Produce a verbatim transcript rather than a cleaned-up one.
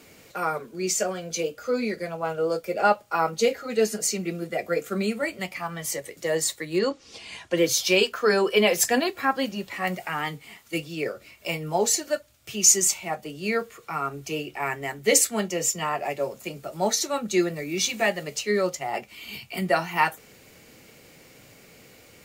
um, reselling J. Crew, you're going to want to look it up. Um, J. Crew doesn't seem to move that great for me. Write in the comments if it does for you. But it's J. Crew, and it's going to probably depend on the year. And most of the pieces have the year um, date on them. This one does not, I don't think, but most of them do, and they're usually by the material tag, and they'll have